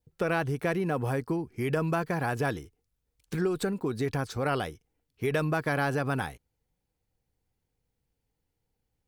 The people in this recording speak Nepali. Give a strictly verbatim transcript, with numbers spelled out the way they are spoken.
उत्तराधिकारी नभएको हिडम्बाका राजाले त्रिलोचनको जेठा छोरालाई हिडम्बाका राजा बनाए।